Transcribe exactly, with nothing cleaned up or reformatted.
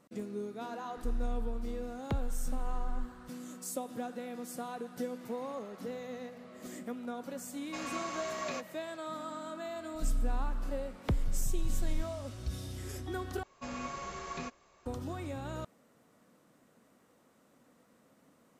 De um lugar alto não vou me lançar, só pra demonstrar o teu poder. Eu não preciso ver fenômenos pra crer. Sim, Senhor, não troco comunhão.